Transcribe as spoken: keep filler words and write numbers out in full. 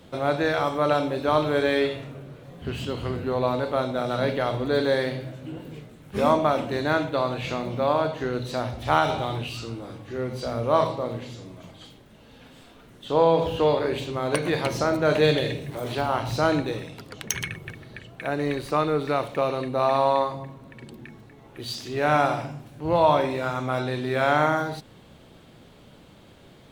Deməli, əvvələn medal verək, hüsnü xülqü olanı bəndələrə qəbul eləyək. Peyğəmbər denən danışanda göyçəkdər danışsınlar, göyçəkraq danışsınlar. Çox-çox eşitməlidir, həsən də deməyik, bəlkə əhsəndir. Yəni, insan öz rəftarında istəyər, bu ayəyə əməl eləyər.